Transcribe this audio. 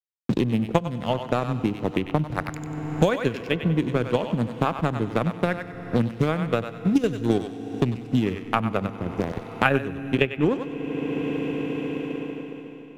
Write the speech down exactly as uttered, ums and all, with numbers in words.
und in den kommenden Ausgaben B V B Kompakt. Heute sprechen wir über Dortmunds Fahrplan bis Samstag und hören, was ihr so zum Spiel am Samstag seid. Also, direkt los.